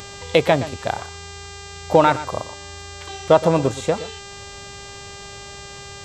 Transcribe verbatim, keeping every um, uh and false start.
एकांकिका कोणार्क प्रथम दृश्य